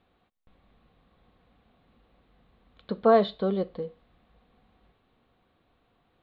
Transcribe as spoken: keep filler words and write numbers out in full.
тупая что ли ты